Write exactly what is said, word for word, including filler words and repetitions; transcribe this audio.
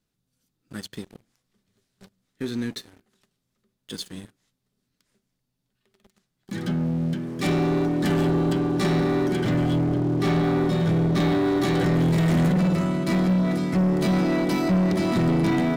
Nice people. Here's a new tune, just for you.